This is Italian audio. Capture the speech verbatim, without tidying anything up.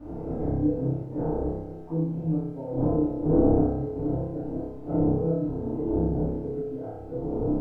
Continua